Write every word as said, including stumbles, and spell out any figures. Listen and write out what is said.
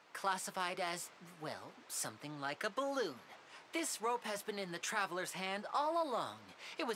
Classified as, well, something like a balloon. This rope has been in the Traveler's hand all along. It was